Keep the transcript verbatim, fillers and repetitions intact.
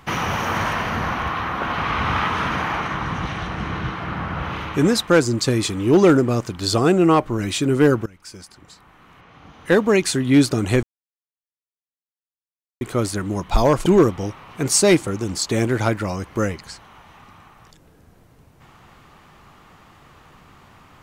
In this presentation, you'll learn about the design and operation of air brake systems. Air brakes are used on heavy because they're more powerful, durable, and safer than standard hydraulic brakes.